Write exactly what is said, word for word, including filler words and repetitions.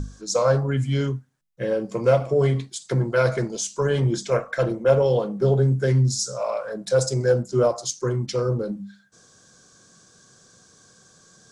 design review. And from that point, coming back in the spring, you start cutting metal and building things uh, and testing them throughout the spring term. And